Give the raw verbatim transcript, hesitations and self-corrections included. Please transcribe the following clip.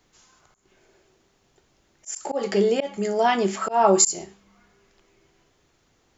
сколько лет милане в хаосе